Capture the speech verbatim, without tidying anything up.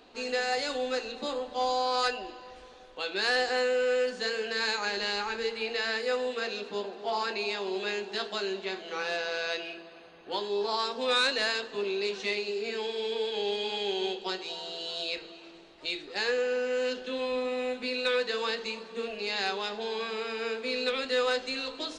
يوم الفرقان وما أنزلنا على عبدنا يوم الفرقان يوم التقى الجمعان والله على كل شيء قدير إذ أنتم بالعدوة الدنيا وهم بالعدوة القصوى